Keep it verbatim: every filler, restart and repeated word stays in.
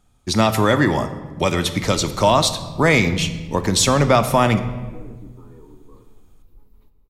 is not for everyone, whether it's because of cost, range, or concern about finding